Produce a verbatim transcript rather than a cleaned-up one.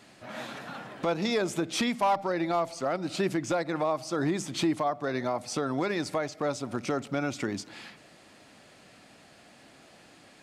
But he is the chief operating officer. I'm the chief executive officer. He's the chief operating officer. And Winnie is vice president for church ministries.